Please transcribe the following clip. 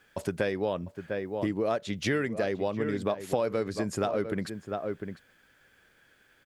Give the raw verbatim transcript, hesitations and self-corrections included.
after day one. After day one, he actually during day one when he was about five overs into that opening into that opening.